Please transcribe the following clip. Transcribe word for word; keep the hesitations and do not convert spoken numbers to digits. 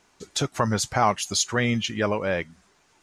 took from his pouch the strange yellow egg.